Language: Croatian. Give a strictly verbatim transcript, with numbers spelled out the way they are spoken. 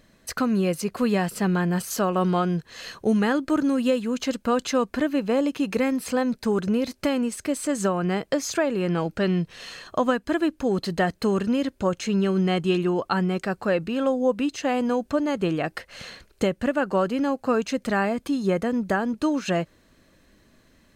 jeziku ja sam Ana Solomon. U Melbourneu je jučer počeo prvi veliki Grand Slam turnir teniske sezone Australian Open. Ovo je prvi put da turnir počinje u nedjelju, a ne kako je bilo uobičajeno u ponedjeljak, te prva godina u kojoj će trajati jedan dan duže.